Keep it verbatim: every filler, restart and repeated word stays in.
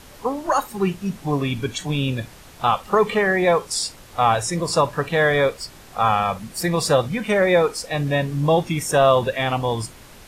roughly equally between uh, prokaryotes, uh, single-celled prokaryotes, uh, single-celled eukaryotes, and then multi-celled animals